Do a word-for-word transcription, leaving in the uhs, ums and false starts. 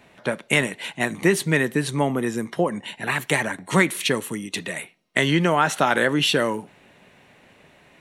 up in it. And this minute, this moment is important. And I've got a great show for you today. And you know I start every show